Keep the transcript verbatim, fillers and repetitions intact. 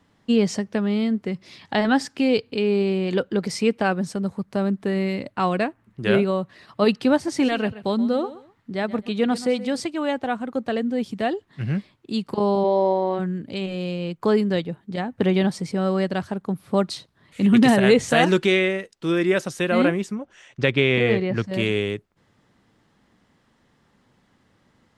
Sí, exactamente. Además que eh, lo, lo que sí estaba pensando justamente ahora, yo ¿Ya? digo, hoy, ¿qué pasa si le respondo? Ya, porque yo no sé, yo sé que voy a trabajar con talento digital Ujú. y con eh, Coding Dojo, ¿ya? Pero yo no sé si voy a trabajar con Forge en Es que, una de sa- ¿sabes esas. lo que tú deberías hacer ahora ¿Eh? mismo? Ya ¿Qué que debería lo hacer? que